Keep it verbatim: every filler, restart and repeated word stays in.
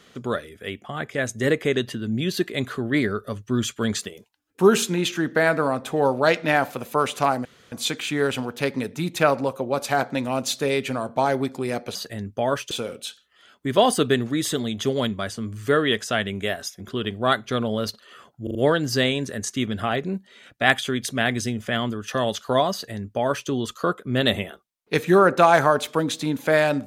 The Brave, a podcast dedicated to the music and career of Bruce Springsteen. Bruce and E Street Band are on tour right now for the first time in six years, and we're taking a detailed look at what's happening on stage in our bi-weekly episodes and Barstows. We've also been recently joined by some very exciting guests, including rock journalist Warren Zanes and Stephen Hayden, Backstreet's Magazine founder Charles Cross, and Barstool's Kirk Minahan. If you're a diehard Springsteen fan,